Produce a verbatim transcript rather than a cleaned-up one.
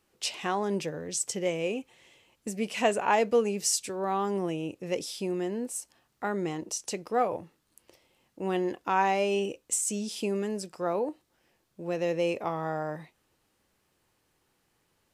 challengers today is because I believe strongly that humans are meant to grow. When I see humans grow, whether they are